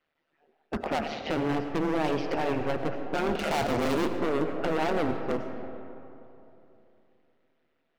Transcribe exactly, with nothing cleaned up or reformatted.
A question has been raised over the front battery roof allowances.